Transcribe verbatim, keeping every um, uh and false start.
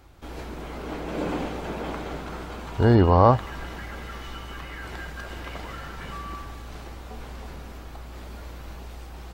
There you are.